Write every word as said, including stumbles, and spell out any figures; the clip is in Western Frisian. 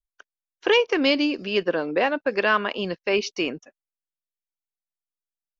Freedtemiddei wie der in bernepregramma yn 'e feesttinte.